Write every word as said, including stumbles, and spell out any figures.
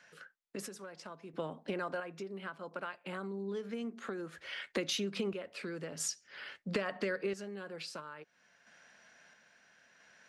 This is what I tell people, you know, that I didn't have hope, but I am living proof that you can get through this, that there is another side.